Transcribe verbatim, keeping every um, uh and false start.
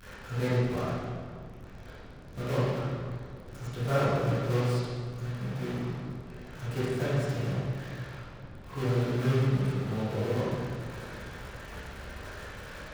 created by the Lord of development was I give thanks to Him who has removed me from all the world.